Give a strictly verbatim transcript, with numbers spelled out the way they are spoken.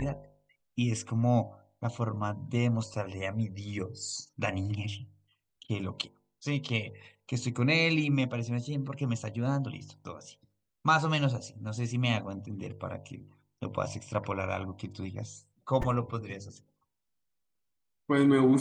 y es como la forma de demostrarle a mi Dios, Daniel, que lo quiero. Sí, que, que estoy con él y me parece bien porque me está ayudando, listo, todo así. Más o menos así. No sé si me hago entender para que lo puedas extrapolar a algo que tú digas. ¿Cómo lo podrías hacer? Pues me gusta.